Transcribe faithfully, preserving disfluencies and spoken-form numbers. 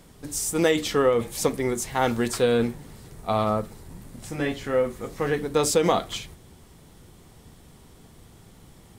It's the nature of something that's handwritten. Uh, it's the nature of a project that does so much.